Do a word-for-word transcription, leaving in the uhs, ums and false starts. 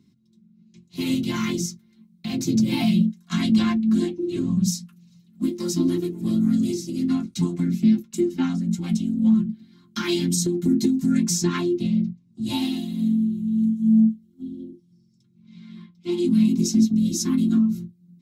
Hey guys, and today I got good news. Windows eleven will releasing in October fifth, two thousand twenty-one. I am super duper excited. Yay! Anyway, this is me signing off.